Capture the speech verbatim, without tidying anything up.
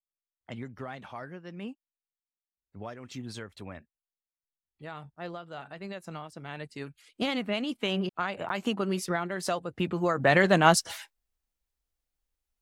and you grind harder than me, why don't you deserve to win? Yeah, I love that. I think that's an awesome attitude. And if anything, I, I think when we surround ourselves with people who are better than us,